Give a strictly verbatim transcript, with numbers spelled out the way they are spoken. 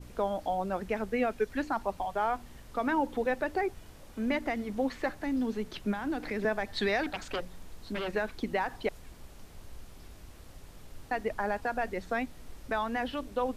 qu'on on a regardé un peu plus en profondeur comment on pourrait peut-être mettre à niveau certains de nos équipements, notre réserve actuelle, parce que c'est une réserve qui date, puis à la table à dessin, bien, on ajoute d'autres